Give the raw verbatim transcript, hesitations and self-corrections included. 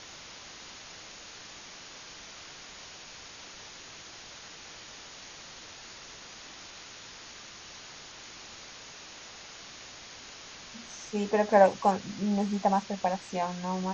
Sí, pero claro, con- necesita más preparación, ¿no? Más